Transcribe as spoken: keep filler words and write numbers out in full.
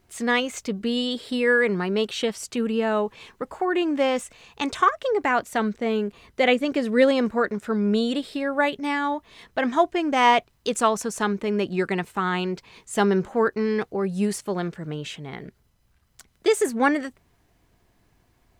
It's nice to be here in my makeshift studio, recording this and talking about something that I think is really important for me to hear right now, but I'm hoping that it's also something that you're going to find some important or useful information in. This is one of the